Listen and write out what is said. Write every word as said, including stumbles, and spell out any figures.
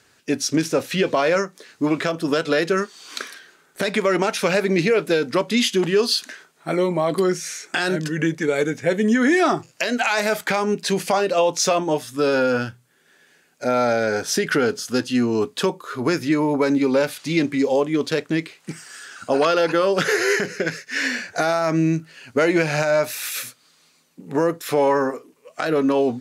It's Mister Vierbeyer. We will come to that later. Thank you very much for having me here at the Drop D studios. Hello, Markus. And I'm really delighted having you here. And I have come to find out some of the uh, secrets that you took with you when you left D and B Audio-Technik a while ago, um, where you have worked for, I don't know,